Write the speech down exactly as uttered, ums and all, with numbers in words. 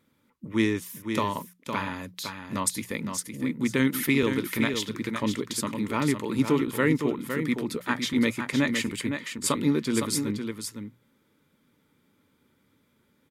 with, with dark, bad, bad, nasty things. Nasty things. We, we don't feel we don't that it can actually be the conduit to something valuable. Something he thought it was very important for people to actually make a connection between something that delivers them